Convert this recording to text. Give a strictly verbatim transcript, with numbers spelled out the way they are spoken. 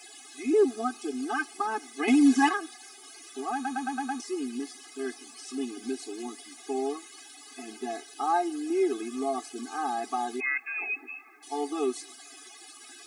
Do you want to knock my brains out? Well, I've seen Mister Perkins sling a missile once before, and that I nearly lost an eye by the... Although